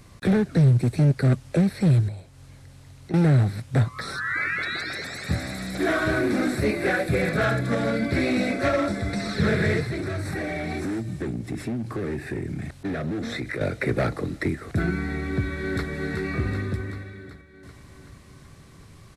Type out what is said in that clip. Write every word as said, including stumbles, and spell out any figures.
Club veinticinco F M. Lovebox. La música que va contigo. nueve cinco seis. veinticinco F M. La música que va contigo.